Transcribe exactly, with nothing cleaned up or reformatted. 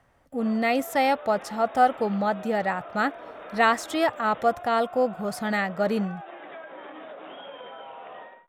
उन्नाइस सय पचहत्तरको मध्यरातमा राष्ट्रिय आपतकालको घोषणा गरिन्।